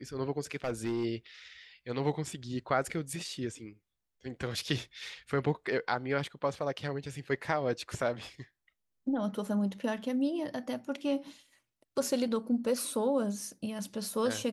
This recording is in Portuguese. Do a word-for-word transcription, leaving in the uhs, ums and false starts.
isso eu não vou conseguir fazer, eu não vou conseguir, quase que eu desisti, assim. Então acho que foi um pouco, eu- a minha eu acho que eu posso falar que realmente assim foi caótico, sabe? Não, a tua foi muito pior que a minha, até porque você lidou com pessoas e as pessoas É,